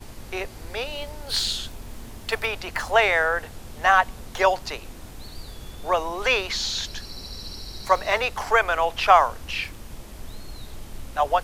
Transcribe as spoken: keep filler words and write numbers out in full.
It means to be declared not guilty, released from any criminal charge. Now, once